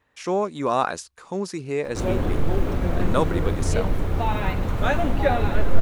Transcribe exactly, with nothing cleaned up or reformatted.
Sure, you are as cozy here as you can be, and nobody but yourself. It's fine. I don't care.